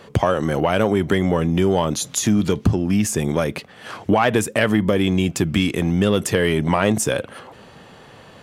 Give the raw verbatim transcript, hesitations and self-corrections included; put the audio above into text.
department? Why don't we bring more nuance to the policing? Like, why does everybody need to be in military mindset?